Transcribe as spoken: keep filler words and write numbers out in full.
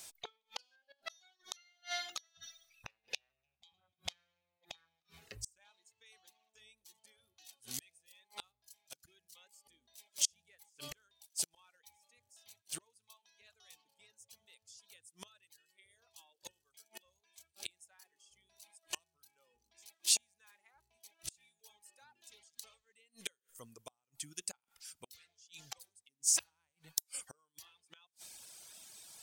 Sally's favorite thing to do is mixing up a good mud stew. She gets some dirt, some water, and sticks, throws them all together and begins to mix. She gets mud in her hair, all over her clothes, inside her shoes, up her nose. She's not happy, she won't stop till she's covered in dirt from the bottom to the top. But when she goes inside, her mom's mouth